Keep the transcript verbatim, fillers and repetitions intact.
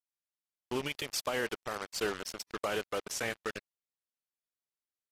Bloomington's Fire Department service is provided by the San Bernardino